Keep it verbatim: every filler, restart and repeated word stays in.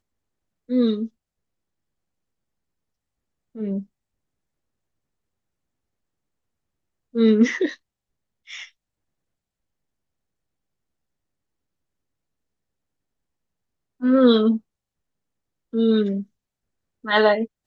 Ừ. Ừ. Ừ. Ừ. Ừ. Mà là